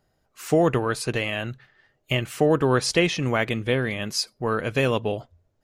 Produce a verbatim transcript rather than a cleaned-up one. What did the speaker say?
Four-door sedan and four-door station wagon variants were available.